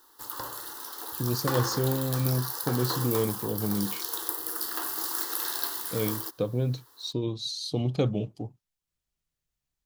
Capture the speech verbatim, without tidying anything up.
Que você nasceu no começo do ano, provavelmente. Aí, tá vendo? Sou, sou muito é bom, pô.